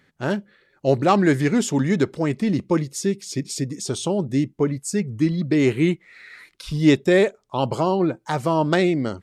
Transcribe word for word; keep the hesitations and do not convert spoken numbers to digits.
Hein? On blâme le virus au lieu de pointer les politiques. C'est, c'est, ce sont des politiques délibérées qui étaient en branle avant même